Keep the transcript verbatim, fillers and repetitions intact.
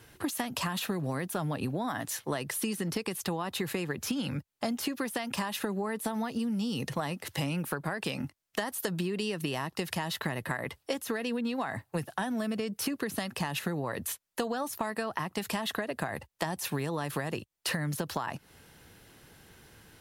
percent cash rewards on what you want, like season tickets to watch your favorite team, and two percent cash rewards on what you need, like paying for parking. That's the beauty of the Active Cash credit card. It's ready when you are, with unlimited two percent cash rewards. The Wells Fargo Active Cash credit card. That's real life ready. Terms apply.